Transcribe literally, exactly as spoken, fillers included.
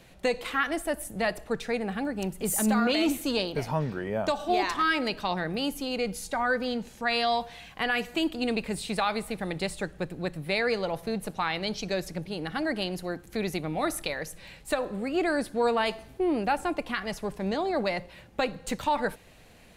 The Katniss that's that's portrayed in the Hunger Games is starving. emaciated. Is hungry, yeah. The whole yeah. time they call her emaciated, starving, frail, and I think, you know, because she's obviously from a district with with very little food supply, and then she goes to compete in the Hunger Games where food is even more scarce. So readers were like, hmm, that's not the Katniss we're familiar with, but to call her